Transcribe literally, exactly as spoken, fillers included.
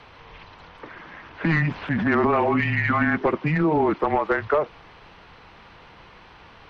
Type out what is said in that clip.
Sí, sí, sí, es verdad, hoy, hoy el partido, estamos acá en casa.